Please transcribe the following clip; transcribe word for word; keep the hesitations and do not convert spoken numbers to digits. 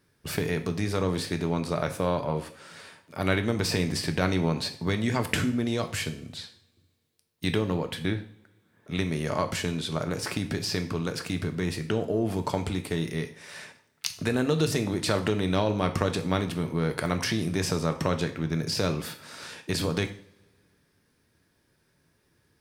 fit it, but these are obviously the ones that I thought of. And I remember saying this to Danny once, when you have too many options, you don't know what to do. Limit your options, like let's keep it simple, let's keep it basic, don't overcomplicate it. Then another thing which I've done in all my project management work, and I'm treating this as a project within itself, is what they